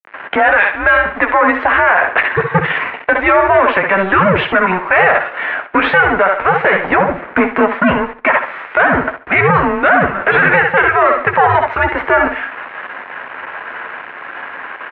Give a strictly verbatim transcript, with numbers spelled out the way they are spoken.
Gareth, men det var ju så här. Att jag var och käkade lunch med min chef och kände att det var så jobbigt att få in kaffen i munnen. Eller du vet, det var, det var något som inte stämde.